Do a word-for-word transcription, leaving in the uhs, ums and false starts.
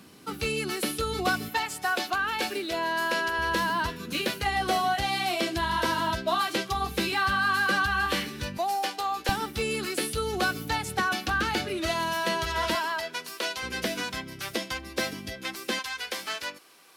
Vila e sua festa vai brilhar. Viver Lorena, pode confiar. Com o bom da Vila e sua festa vai brilhar.